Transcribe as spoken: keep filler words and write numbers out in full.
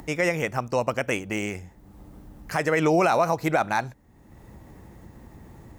นี่ก็ยังเห็นทำตัวปกติดีใครจะไปรู้แหละว่าเขาคิดแบบนั้น